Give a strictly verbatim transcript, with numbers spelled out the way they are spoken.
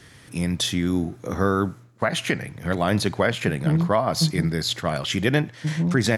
into her questioning, her lines of questioning mm-hmm. on cross mm-hmm. in this trial. She didn't mm-hmm. present